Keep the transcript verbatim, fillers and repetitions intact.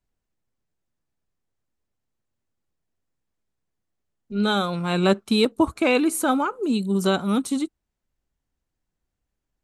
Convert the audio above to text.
Não, ela é tia porque eles são amigos. a- Antes de